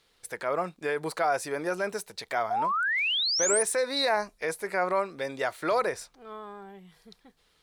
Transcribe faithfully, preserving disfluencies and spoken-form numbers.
Este cabrón, buscaba, si vendías lentes te checaba, ¿no? Pero ese día, este cabrón vendía flores. Ay.